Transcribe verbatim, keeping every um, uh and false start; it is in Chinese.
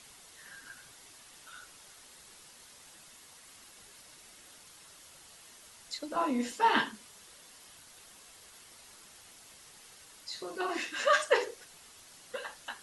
秋刀鱼饭，秋刀鱼饭。